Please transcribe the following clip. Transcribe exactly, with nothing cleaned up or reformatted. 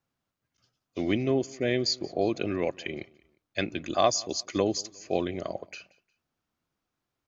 The window frames were old and rotting, and the glass was close to falling out.